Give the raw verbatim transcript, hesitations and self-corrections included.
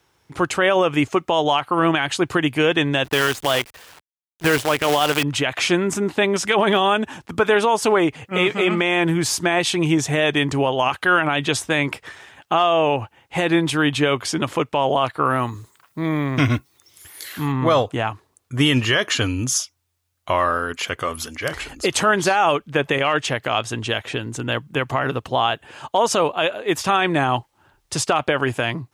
portrayal of the football locker room actually pretty good in that there's like there's like a lot of injections and things going on, but there's also a, mm-hmm. a, a man who's smashing his head into a locker, and I just think, oh, head injury jokes in a football locker room. Mm. mm, well, yeah, the injections are Chekhov's injections. It turns out that they are Chekhov's injections, and they're they're part of the plot. Also, uh, it's time now to stop everything